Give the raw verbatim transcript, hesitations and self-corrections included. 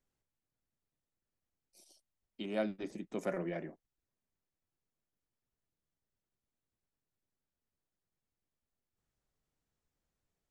Iré al distrito ferroviario.